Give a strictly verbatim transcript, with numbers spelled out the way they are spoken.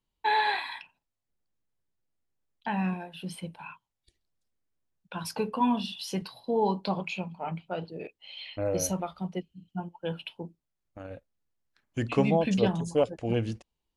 Heu, je sais pas. Parce que quand j c'est trop tordu encore une fois de Ouais, de ouais, savoir quand est-ce qu'on va mourir, je trouve. ouais. Et Je vis comment plus tu vas bien, tout en faire fait. pour éviter?